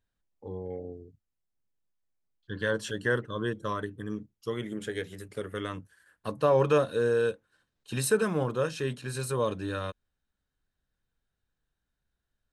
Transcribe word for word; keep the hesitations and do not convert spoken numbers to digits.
O şeker şeker tabii, tarih benim çok ilgimi çeker, Hititler falan. Hatta orada e, kilise de mi, orada şey kilisesi vardı ya.